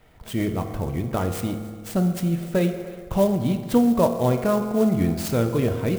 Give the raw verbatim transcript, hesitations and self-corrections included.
駐立陶宛大使辛茲菲抗議中國外交官員上個月喺